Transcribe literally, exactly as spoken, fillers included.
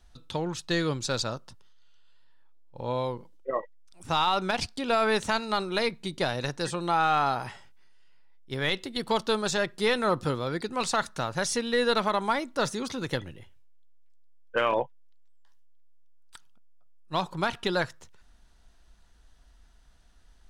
tólf stigum sem sagt og Já. Það merkilega við þennan leik í gær, þetta er svona ég veit ekki hvort um að segja generalpurfa, við getum alveg sagt það þessi lið er að fara að mætast í úrslitakeppninni Já nokkuð merkilegt